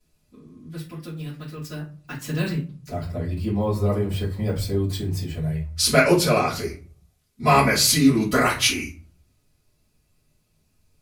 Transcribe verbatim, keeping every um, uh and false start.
ve sportovní hmatilce. Ať se daří. Tak, tak, díky moc, zdravím všechny a přeju Třinci ženej. Jsme oceláři. Máme sílu dračí.